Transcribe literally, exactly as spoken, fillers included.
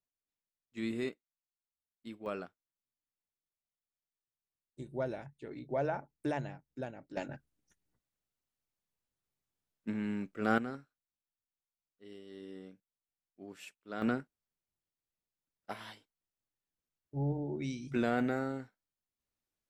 Yo dije Iguala. Iguala, yo, iguala, plana, plana, plana. Mm, plana. Eh, ush, plana. Ay, Uy, plana.